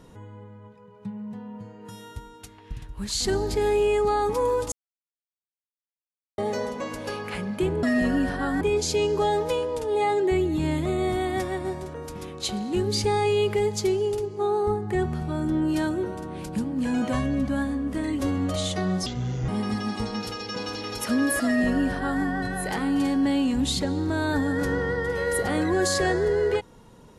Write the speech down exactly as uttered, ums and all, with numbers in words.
我守着一望无际，看电以后点星光明亮的夜，只留下一个寂寞的朋友，拥有短短的一瞬间。从此以后再也没有什么在我身边。